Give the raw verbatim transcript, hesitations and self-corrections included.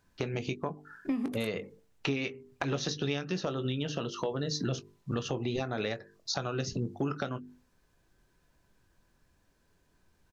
aquí en México, uh-huh. eh, que a los estudiantes o a los niños o a los jóvenes los, los obligan a leer, o sea, no les inculcan un